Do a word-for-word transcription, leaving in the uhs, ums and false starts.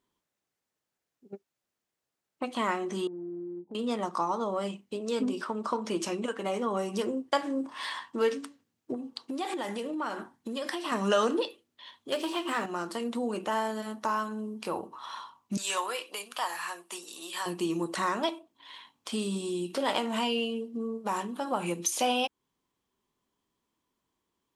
Khách hàng thì dĩ nhiên là có rồi, dĩ nhiên Ừm. thì không không thể tránh được cái đấy rồi. Những tất với ừm, nhất là những mà những khách hàng lớn ấy, những cái khách hàng mà doanh thu người ta tăng, kiểu, nhiều ấy, đến cả hàng tỷ, hàng tỷ một tháng ấy, thì tức là em hay, ưm, bán các bảo hiểm xe.